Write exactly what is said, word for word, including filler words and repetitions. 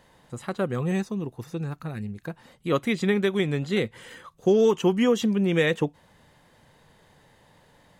사자 명예훼손으로 고소된 사건 아닙니까? 이게 어떻게 진행되고 있는지 고 조비오 신부님의 조